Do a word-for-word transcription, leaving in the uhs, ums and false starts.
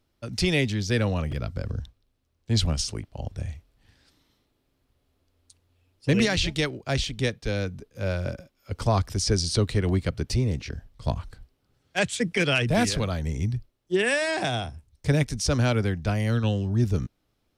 Uh, teenagers, they don't want to get up ever. They just want to sleep all day. So Maybe I should get I should get uh, uh, a clock that says it's okay to wake up the teenager clock. That's a good idea. That's what I need. Yeah. Connected somehow to their diurnal rhythm.